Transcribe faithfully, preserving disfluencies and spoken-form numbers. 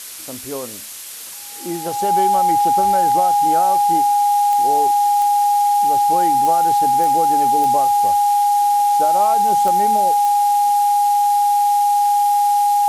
šampion. Iza sebe imam i četrnaest zlatnih javki za svojih dvadeset dve godine golubarstva. Saradnju sam imao